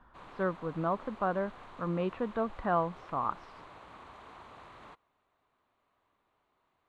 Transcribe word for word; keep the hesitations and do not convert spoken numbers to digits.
Serve with melted butter or maître d'hôtel sauce.